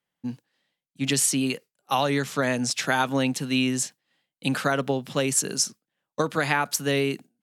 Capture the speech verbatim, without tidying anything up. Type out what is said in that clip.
you just see all your friends traveling to these incredible places. Or perhaps they